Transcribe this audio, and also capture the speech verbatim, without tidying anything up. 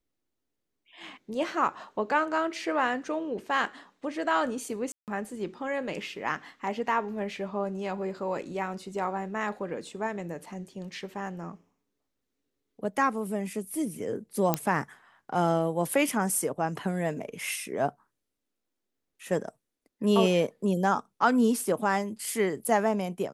你好，我刚刚吃完中午饭，不知道你喜不喜欢自己烹饪美食啊？还是大部分时候你也会和我一样去叫外卖或者去外面的餐厅吃饭呢？我大部分是自己做饭，呃，我非常喜欢烹饪美食。是的，哦，你你呢？哦，你喜欢是在外面点